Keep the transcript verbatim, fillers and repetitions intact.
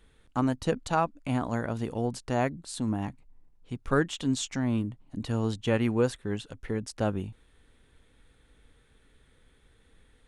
On the tip-top antler of the old stag sumac, he perched and strained until his jetty whiskers appeared stubby.